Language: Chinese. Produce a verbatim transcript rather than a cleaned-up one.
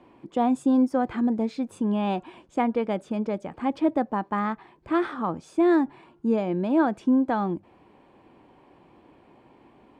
专心做他们的事情。哎，像这个牵着脚踏车的爸爸，他好像也没有听懂